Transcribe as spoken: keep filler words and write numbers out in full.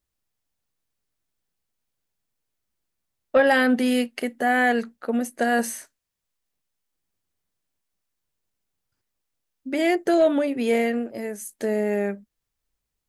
Hola Andy, ¿qué tal? ¿Cómo estás? Bien, todo muy bien. Este,